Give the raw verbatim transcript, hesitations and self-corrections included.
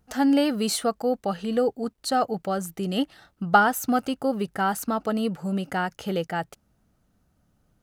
मैराथनले विश्वको पहिलो उच्च उपज दिने बासमतीको विकासमा पनि भूमिका खेलेका थिए।